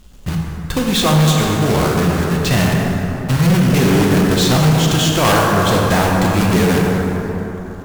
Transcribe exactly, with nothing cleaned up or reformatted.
Toby saw Mister Ford enter the tent, and then he knew that the summons to start was about to be given.